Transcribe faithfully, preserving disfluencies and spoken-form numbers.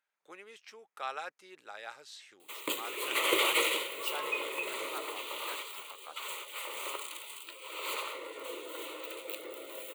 کُنہِ وِزِ چھُ کالا تہِ لایا ہَس ہیوٗ استعمال کران مثالے چھُ حقارت۔